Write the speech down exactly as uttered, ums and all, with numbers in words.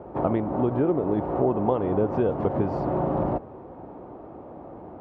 I mean, legitimately for the money, that's it, because